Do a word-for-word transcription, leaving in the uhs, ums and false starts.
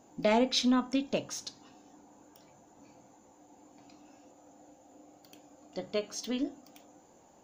Direction of the text. The text will